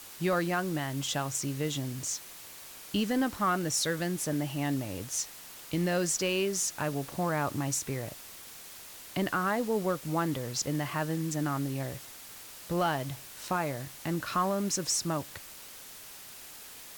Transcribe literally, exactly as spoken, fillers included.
Your young men shall see visions, even upon the servants and the handmaids. In those days I will pour out my Spirit, and I will work wonders in the heavens and on the earth, blood, fire, and columns of smoke.